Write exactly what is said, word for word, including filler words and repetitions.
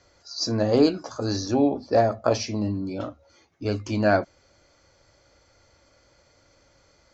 Tettenɛil txezzurt tiɛeqqacin-nni, yerkin aɛekkaz.